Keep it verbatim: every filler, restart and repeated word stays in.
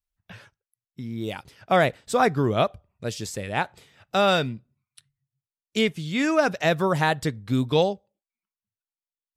Yeah. All right. So I grew up. Let's just say that. Um, if you have ever had to Google